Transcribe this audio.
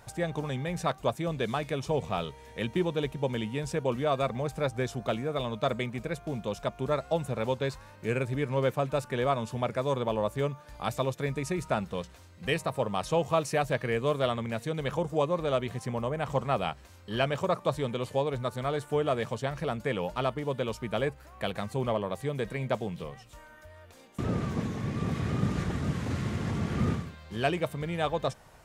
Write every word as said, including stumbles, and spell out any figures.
con una inmensa actuación de Michael Souhal. El pívot del equipo melillense volvió a dar muestras de su calidad al anotar veintitrés puntos, capturar once rebotes y recibir nueve faltas que elevaron su marcador de valoración hasta los treinta y seis tantos. De esta forma, Souhal se hace acreedor de la nominación de mejor jugador de la vigésimo novena jornada. La mejor actuación de los jugadores nacionales fue la de José Ángel Antelo, ala pívot del Hospitalet, que alcanzó una valoración de treinta puntos. La Liga Femenina agota